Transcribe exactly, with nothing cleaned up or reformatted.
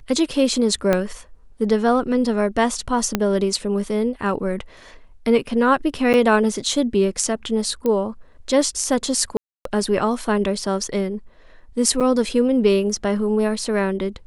Education is growth, the development of our best possibilities from within outward, and it cannot be carried on as it should be except in a school, just such a school as we all find ourselves in, this world of human beings by whom we are surrounded.